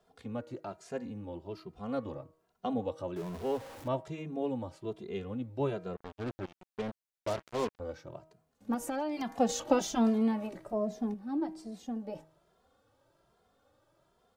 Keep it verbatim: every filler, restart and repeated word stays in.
қимати аксари ин молҳо шубҳа надоранд, аммо ба қавли онҳо мавқеи молу маҳсулоти эронӣ бояд дар роҳи барқарор карда шавад. масалан ина қошиқошон, ина вилкаошон, ҳама чизшон бе